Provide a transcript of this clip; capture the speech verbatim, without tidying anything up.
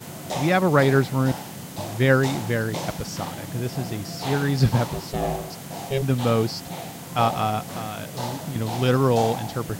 We have a writer's room. Very, very episodic. This is a series of episodes in the most, uh, uh, uh, you know, literal interpretation